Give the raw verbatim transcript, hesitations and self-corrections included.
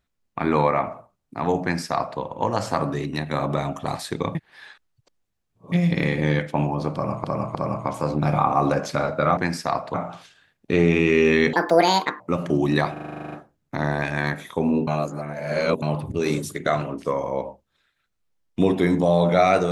Allora, avevo pensato o la Sardegna, che vabbè è un classico, è famosa per la, per la- per la Costa Smeralda, eccetera. Ho pensato, e Oppure, la Puglia, eh, che comunque è molto turistica, molto, molto in voga,